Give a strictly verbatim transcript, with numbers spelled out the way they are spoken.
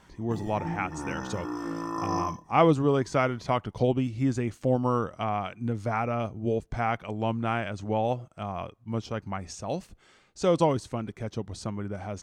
he wears a lot of hats there. So um, I was really excited to talk to Colby. He is a former uh, Nevada Wolfpack alumni as well, uh, much like myself. So it's always fun to catch up with somebody that has